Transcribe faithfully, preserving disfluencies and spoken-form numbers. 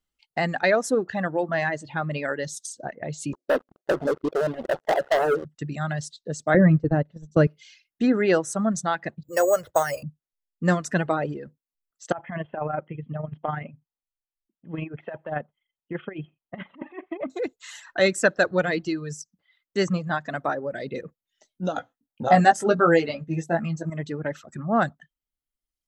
And I also kind of roll my eyes at how many artists I, I see, like, like people in my life, to be honest, aspiring to that. Because it's like, be real. Someone's not going to, no one's buying. No one's going to buy you. Stop trying to sell out because no one's buying. When you accept that, you're free. I accept that what I do is Disney's not going to buy what I do. No, no. And that's liberating because that means I'm going to do what I fucking want.